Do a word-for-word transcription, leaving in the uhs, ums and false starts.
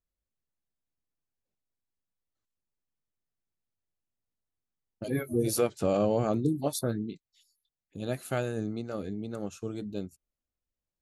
ايوه بالظبط. هو عندهم اصلا المي... هناك فعلا المينا المينا مشهور جدا